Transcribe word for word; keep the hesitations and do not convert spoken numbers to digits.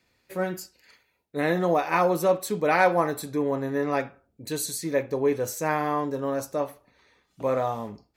difference. And I didn't know what I was up to, but I wanted to do one. And then like, just to see like the way the sound and all that stuff. But um,